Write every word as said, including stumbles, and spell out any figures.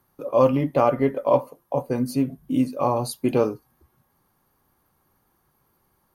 The early target of the offensive is a hospital.